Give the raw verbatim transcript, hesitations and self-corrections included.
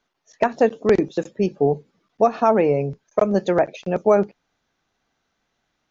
Scattered groups of people were hurrying from the direction of Woking.